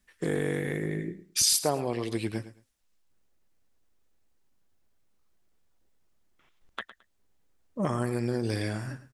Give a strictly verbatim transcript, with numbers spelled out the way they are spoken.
Ee, sistem var orada gibi. Aynen öyle ya.